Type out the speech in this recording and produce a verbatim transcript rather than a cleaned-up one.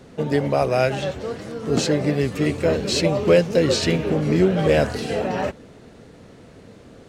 De embalagem, isso significa cinquenta e cinco mil metros.